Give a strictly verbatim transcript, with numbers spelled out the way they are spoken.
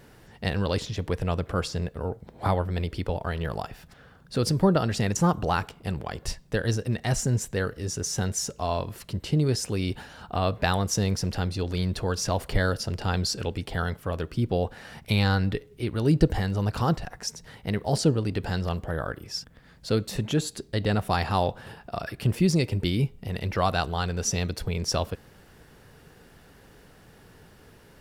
and relationship with another person or however many people are in your life. So it's important to understand it's not black and white. There is an essence, there is a sense of continuously uh, balancing. Sometimes you'll lean towards self-care, sometimes it'll be caring for other people. And it really depends on the context. And it also really depends on priorities. So to just identify how uh, confusing it can be and, and draw that line in the sand between self